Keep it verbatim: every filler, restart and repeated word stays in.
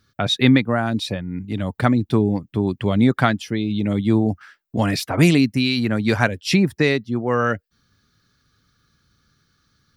as immigrants and, you know, coming to, to, to a new country, you know, you wanted stability, you know, you had achieved it, you were